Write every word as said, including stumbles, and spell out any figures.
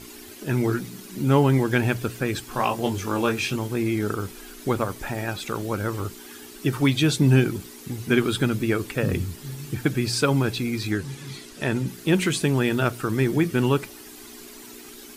and we're knowing we're going to have to face problems relationally or with our past or whatever, if we just knew that it was going to be okay, it would be so much easier. And interestingly enough for me, we've been looking,